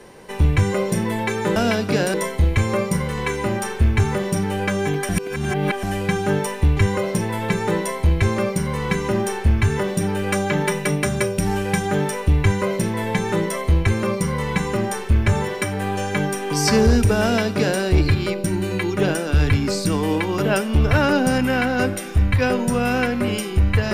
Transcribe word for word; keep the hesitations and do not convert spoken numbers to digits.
Sebagai ibu dari seorang anak, kau wanita